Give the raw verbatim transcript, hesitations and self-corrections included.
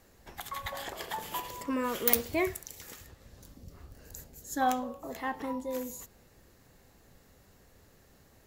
come out right here. So what happens is